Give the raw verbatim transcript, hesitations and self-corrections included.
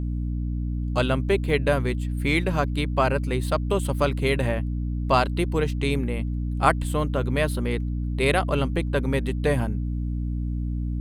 Olympic ਖੇਡਾਂ ਵਿੱਚ field hockey Bharat ਲਈ ਸਭ ਤੋਂ ਸਫ਼ਲ ਖੇਡ ਹੈ। ਭਾਰਤੀ ਪੁਰਸ਼ ਟੀਮ ਨੇ ਅੱਠ ਸੋਨ ਤਗਮਿਆਂ ਸਮੇਤ ਤੇਰਾਂ ਓਲੰਪਿਕ ਤਗਮੇ ਜਿੱਤੇ ਹਨ।